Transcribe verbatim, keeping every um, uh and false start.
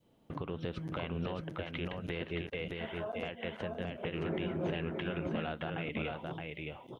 cruises cannot cannot there is a there is at a central central Salada area area.